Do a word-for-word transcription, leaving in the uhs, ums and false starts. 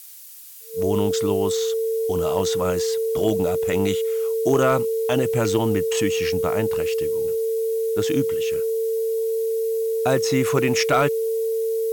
Wohnungslos, ohne Ausweis, drogenabhängig oder eine Person mit psychischen Beeinträchtigungen. Das Übliche. Als sie vor den Stahl